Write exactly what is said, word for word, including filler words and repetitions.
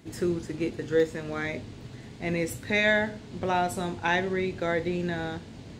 two to get the dress in white. And it's Pear Blossom, Ivory, Gardenia,